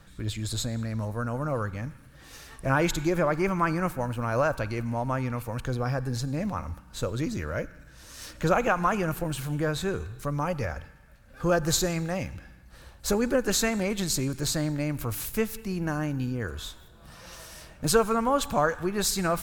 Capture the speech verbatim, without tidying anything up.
We just used the same name over and over and over again. And I used to give him, I gave him my uniforms when I left. I gave him all my uniforms because I had this name on them. So it was easy, right? Because I got my uniforms from guess who? From my dad, who had the same name. So we've been at the same agency with the same name for fifty-nine years. And so for the most part, we just, you know,